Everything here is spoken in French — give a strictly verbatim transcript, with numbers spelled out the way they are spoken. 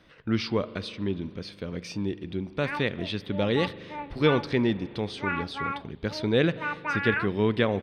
Le choix assumé de ne pas se faire vacciner et de ne pas faire les gestes barrières pourrait entraîner des tensions bien sûr entre les personnels. Ces quelques regards en